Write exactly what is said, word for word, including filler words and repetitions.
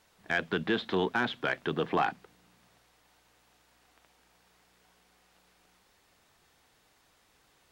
at the distal aspect of the flap.